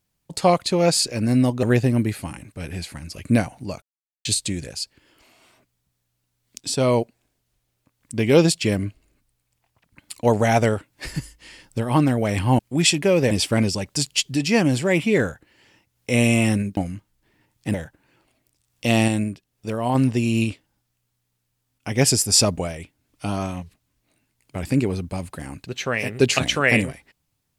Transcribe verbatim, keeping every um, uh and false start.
talk to us and then they'll go, everything will be fine. But his friend's like, no, look, just do this. So they go to this gym, or rather they're on their way home. We should go there. And his friend is like, the, the gym is right here. And boom, and there, and they're on the, I guess it's the subway, uh, but I think it was above ground. The train, the train. A train. Anyway,